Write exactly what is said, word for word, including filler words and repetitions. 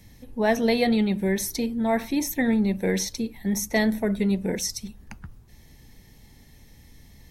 Wesleyan University, Northeastern University, and Stanford University.